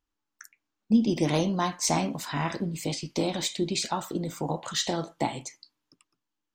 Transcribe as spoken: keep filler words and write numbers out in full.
Niet iedereen maakt zijn of haar universitaire studies af in de vooropgestelde tijd.